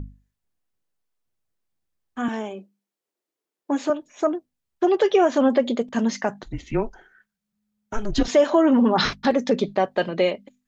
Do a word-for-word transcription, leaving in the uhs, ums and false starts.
はい。まあ、そ、その、その時はその時で楽しかったですよ。あの、女性ホルモンはある時ってあったので、